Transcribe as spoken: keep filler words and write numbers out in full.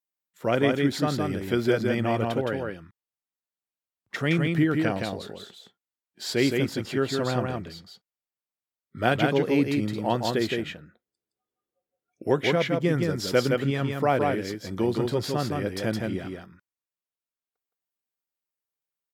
Friday, Friday through Sunday, Sunday in Phys Ed Main Auditorium. Auditorium. Trained, Trained peer, peer counselors. counselors. Safe, Safe and secure, secure surroundings. surroundings. Magical, Magical aid teams, teams on station. station. Workshop, Workshop begins, begins at seven p m Fridays and goes, goes until Sunday, Sunday at ten p m